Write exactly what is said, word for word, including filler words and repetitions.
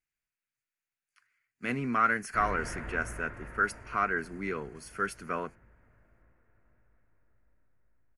Many modern scholars suggest that the first potter's wheel was first developed